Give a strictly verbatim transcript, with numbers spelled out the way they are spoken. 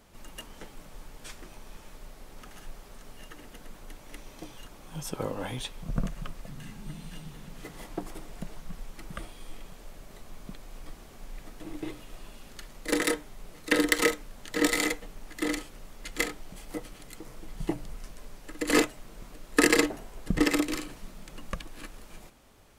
That's about right.